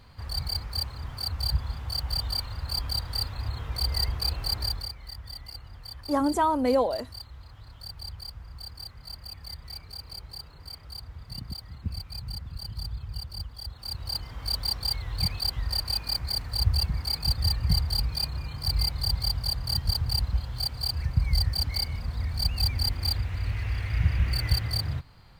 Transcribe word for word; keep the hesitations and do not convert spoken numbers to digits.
阳江的没有哎。